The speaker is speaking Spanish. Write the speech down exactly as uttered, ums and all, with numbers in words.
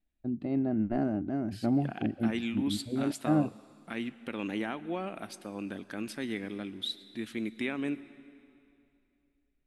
antena, nada, nada. Sí, Estamos hay, en, hay en luz medio de hasta, nada. hay, perdón, hay agua hasta donde alcanza a llegar la luz. Definitivamente